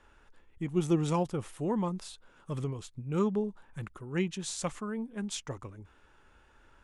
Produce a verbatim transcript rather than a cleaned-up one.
It was the result of four months of the most noble and courageous suffering and struggling.